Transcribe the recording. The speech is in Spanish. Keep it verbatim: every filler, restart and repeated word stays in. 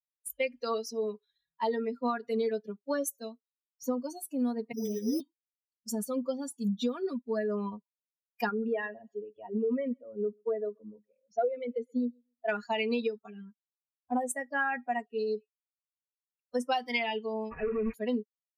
aspectos o a lo mejor tener otro puesto, son cosas que no dependen de mí. O sea, son cosas que yo no puedo cambiar así de que al momento no puedo como que, o sea, obviamente sí trabajar en ello para, para destacar, para que pues pueda tener algo, algo diferente.